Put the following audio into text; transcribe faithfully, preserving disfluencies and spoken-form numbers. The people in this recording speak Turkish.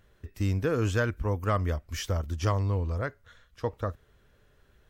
ettiğinde özel program yapmışlardı canlı olarak. Çok tak